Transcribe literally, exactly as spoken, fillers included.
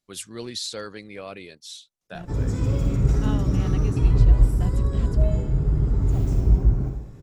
was really serving the audience that way. Oh man, that gives me chills. That's